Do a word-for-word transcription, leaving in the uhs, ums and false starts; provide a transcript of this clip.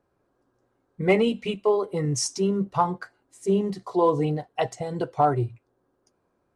Many people in steampunk themed clothing attend a party.